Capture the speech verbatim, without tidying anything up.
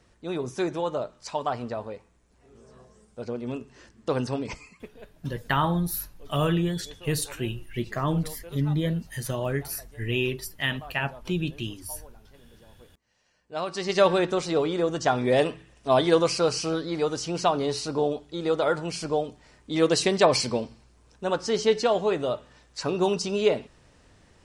拥有最多的超大型教会。到时候你们都很聪明。The town's earliest history recounts Indian assaults, raids, and captivities. 然后这些教会都是有一流的讲员啊，一流的设施，一流的青少年事工，一流的儿童事工，一流的宣教事工。那么这些教会的成功经验，